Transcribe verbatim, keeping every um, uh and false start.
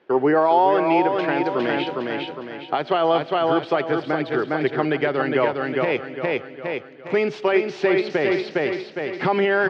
We are all in need of transformation. That's why I love groups like this men's group to come together and go, hey, hey, hey, clean slate, safe space, space. Come here,